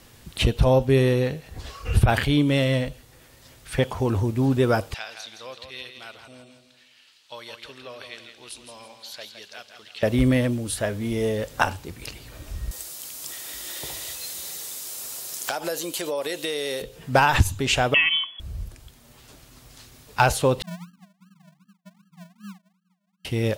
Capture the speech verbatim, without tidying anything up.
کتاب فخیم فقه الحدود و تعزیرات مرحوم آیت الله العظمی سید عبدالکریم موسوی اردبیلی. قبل از اینکه وارد بحث بشوم، اساتید که